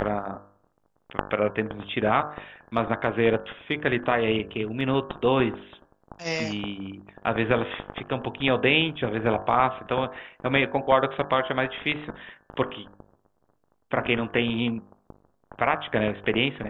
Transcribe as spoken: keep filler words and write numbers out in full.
para dar tempo de tirar, mas na caseira tu fica ali, tá, e aí, que um minuto, dois, é. E às vezes ela fica um pouquinho ao dente, às vezes ela passa, então eu meio concordo que essa parte é mais difícil, porque para quem não tem prática, né, experiência, né,